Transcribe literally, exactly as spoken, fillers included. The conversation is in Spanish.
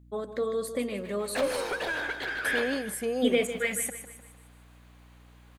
todos tenebrosos Sí, y sí. después